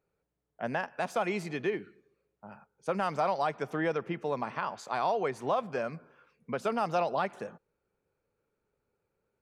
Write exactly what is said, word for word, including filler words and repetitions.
And that, that's not easy to do. Uh, sometimes I don't like the three other people in my house. I always love them, but sometimes I don't like them.